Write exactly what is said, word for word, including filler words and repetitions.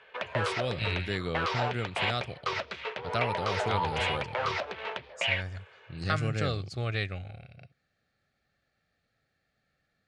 会说的，就是这个空调制冷全家桶。待会儿等我说这个说一说。行行行，你先说这个。他们这做这种